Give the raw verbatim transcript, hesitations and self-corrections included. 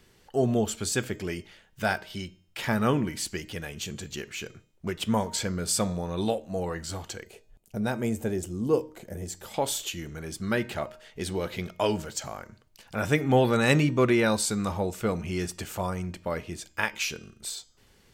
or more specifically, that he can only speak in ancient Egyptian, which marks him as someone a lot more exotic. And that means that his look and his costume and his makeup is working overtime. And I think more than anybody else in the whole film, he is defined by his actions.